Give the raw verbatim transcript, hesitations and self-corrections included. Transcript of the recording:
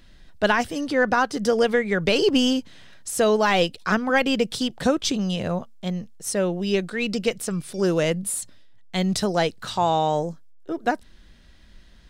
but I think you're about to deliver your baby. So like, I'm ready to keep coaching you. And so we agreed to get some fluids and to like call, oh, that's,